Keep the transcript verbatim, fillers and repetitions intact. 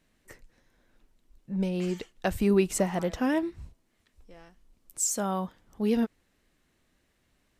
made a few weeks ahead of time. Yeah. So we haven't